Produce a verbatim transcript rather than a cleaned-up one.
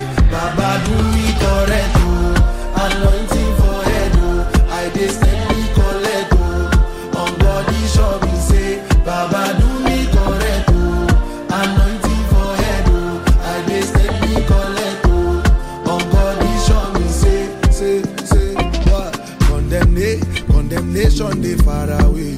Baba do me correct, anointing for head, I dey steady collect, on body show me say, Baba do me correct, anointing for head, I dey steady collect, on body show me say, say, say, what? Condemnation, condemnation, they far away.